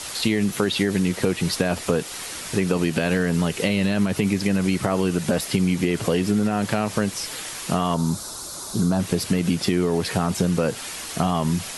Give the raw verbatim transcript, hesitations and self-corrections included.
year, first year of a new coaching staff, but I think they'll be better. And like A and M, I think is going to be probably the best team U V A plays in the non-conference. Um, Memphis maybe too, or Wisconsin, but um,